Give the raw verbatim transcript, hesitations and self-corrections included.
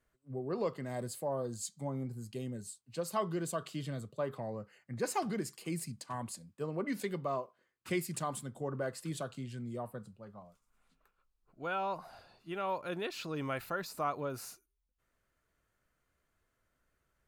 what we're looking at as far as going into this game is just how good is Sarkisian as a play caller and just how good is Casey Thompson. Dylan, what do you think about Casey Thompson, the quarterback, Steve Sarkisian, the offensive play caller? Well, you know, initially my first thought was